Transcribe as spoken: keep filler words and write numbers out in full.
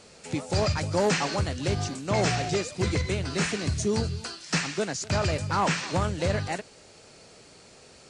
Before I go, I wanna let you know I just who you've been listening to. I'm gonna spell it out one letter at a